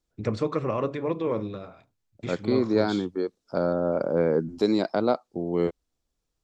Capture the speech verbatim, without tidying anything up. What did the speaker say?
انت بتفكر في الاعراض دي برضو ولا مفيش في دماغك اكيد يعني خالص؟ بيبقى آه، الدنيا قلق